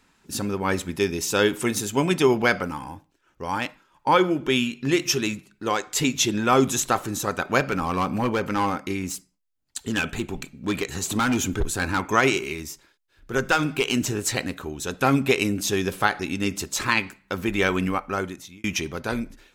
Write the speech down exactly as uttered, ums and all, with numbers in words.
some of the ways we do this. So, for instance, when we do a webinar, right, I will be literally like teaching loads of stuff inside that webinar. Like my webinar is, you know, people, we get testimonials from people saying how great it is, but I don't get into the technicals. I don't get into the fact that you need to tag a video when you upload it to YouTube. I don't